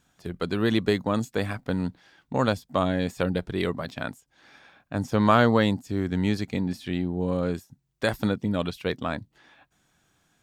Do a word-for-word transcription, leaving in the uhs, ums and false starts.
But the really big ones, they happen more or less by serendipity or by chance. And so my way into the music industry was definitely not a straight line.